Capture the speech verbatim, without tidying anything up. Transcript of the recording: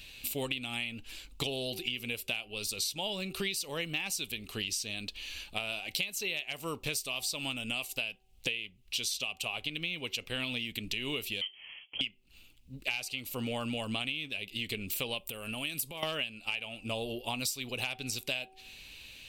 forty-nine gold, even if that was a small increase or a massive increase. And uh, I can't say I ever pissed off someone enough that they just stopped talking to me, which apparently you can do if you keep asking for more and more money. Like, you can fill up their annoyance bar, and I don't know honestly what happens if that